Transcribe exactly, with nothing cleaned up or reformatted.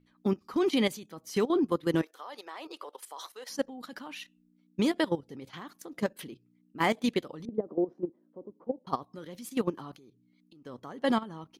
Und kommst du in eine Situation, wo du eine neutrale Meinung oder Fachwissen brauchen kannst? Wir beraten mit Herz und Köpfli. Melde dich bei der Olivia Grossen von der Co-Partner Revision A G in der Dalbenanlage